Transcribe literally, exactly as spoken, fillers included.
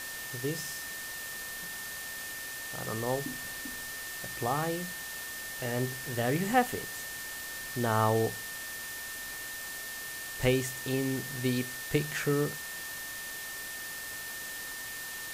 this, I don't know, apply, and there you have it. Now paste in the picture